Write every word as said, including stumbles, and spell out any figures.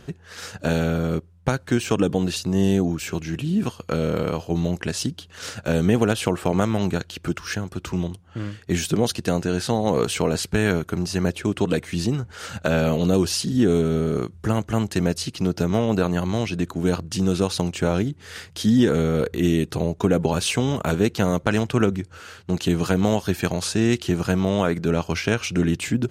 Euh, pas que sur de la bande dessinée ou sur du livre, euh, roman classique, euh, mais voilà sur le format manga qui peut toucher un peu tout le monde. Mmh. Et justement, ce qui était intéressant euh, sur l'aspect, euh, comme disait Mathieu, autour de la cuisine, euh, on a aussi euh, plein plein de thématiques. Notamment, dernièrement, j'ai découvert Dinosaur Sanctuary, qui euh, est en collaboration avec un paléontologue, donc qui est vraiment référencé, qui est vraiment avec de la recherche, de l'étude